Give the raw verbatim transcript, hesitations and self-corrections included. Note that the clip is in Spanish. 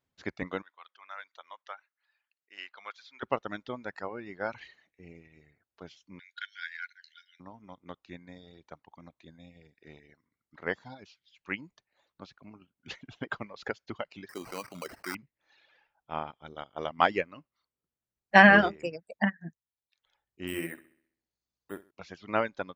que tengo en mi cuarto una ventanota. Y como este es un departamento donde acabo de llegar, eh, pues nunca la he arreglado, ¿no? No, no tiene, tampoco no tiene eh, reja, es sprint. No sé cómo le, le conozcas tú, aquí le conocemos como sprint a, a la, a la malla, ¿no? Ah, Eh, okey, okey. Ajá. y eh, pues es una ventanota